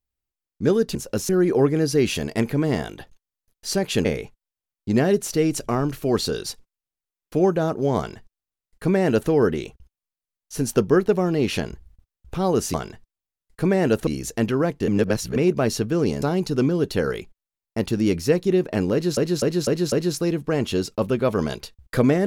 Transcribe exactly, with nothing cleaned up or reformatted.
Militants, a Syria Organization and Command. Section A. United States Armed Forces. four point one. Command Authority. Since the birth of our nation. Policy one. Command authorities and directives made by civilians assigned to the military and to the executive and legis legis legis legis legislative branches of the government. Command